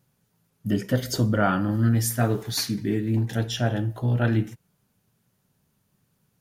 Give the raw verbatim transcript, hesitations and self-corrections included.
Del terzo brano non è stato possibile rintracciare ancora l'edizione.